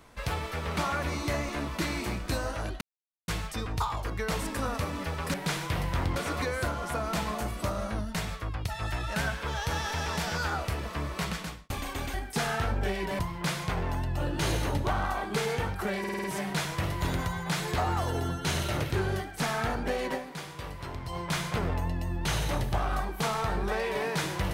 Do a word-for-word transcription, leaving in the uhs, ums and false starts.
Party ain't begun till all the girls come. Cause the girls are more fun. Yeah. Time, baby. A little wild, little crazy. Oh, a good time, baby.